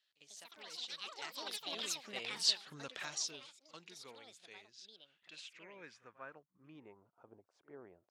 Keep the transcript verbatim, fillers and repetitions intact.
A separation after the viewing phase from the passive undergoing phase destroys the vital meaning of an experience.